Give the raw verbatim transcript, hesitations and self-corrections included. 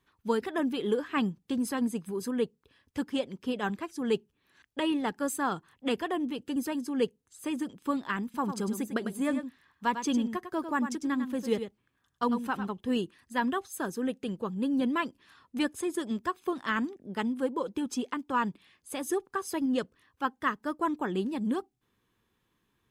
với các đơn vị lữ hành, kinh doanh dịch vụ du lịch thực hiện khi đón khách du lịch. Đây là cơ sở để các đơn vị kinh doanh du lịch xây dựng phương án phòng, phòng chống, chống dịch, dịch bệnh, bệnh riêng và, và trình các, các cơ quan chức năng phê duyệt. Ông Phạm Ngọc Thủy, Giám đốc Sở Du lịch tỉnh Quảng Ninh nhấn mạnh, việc xây dựng các phương án gắn với bộ tiêu chí an toàn sẽ giúp các doanh nghiệp và cả cơ quan quản lý nhà nước